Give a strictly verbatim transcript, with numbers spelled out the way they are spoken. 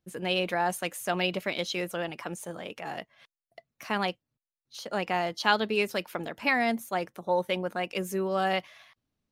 and they address like so many different issues when it comes to like uh kind of like ch- like a uh, child abuse like from their parents, like the whole thing with like Azula